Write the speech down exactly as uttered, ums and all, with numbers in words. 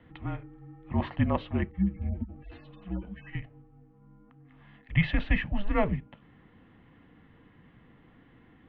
tvé rostlina své kroužky. Když se chceš uzdravit,